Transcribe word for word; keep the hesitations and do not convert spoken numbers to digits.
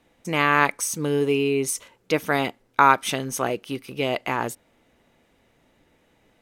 snacks, smoothies, different options like you could get as